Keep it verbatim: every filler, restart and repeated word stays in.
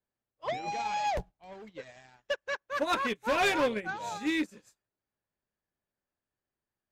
You got it! Oh yeah! Fucking finally! Jesus!